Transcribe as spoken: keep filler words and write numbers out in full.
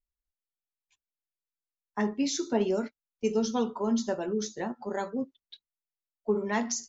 El pis superior té dos balcons de balustre corregut coronats